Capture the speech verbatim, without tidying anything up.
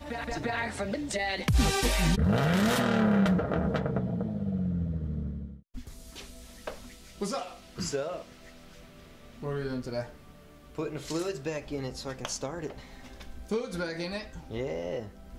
Back, back from the dead. What's up? What's up? What are we doing today? Putting the fluids back in it so I can start it. Fluids back in it? Yeah.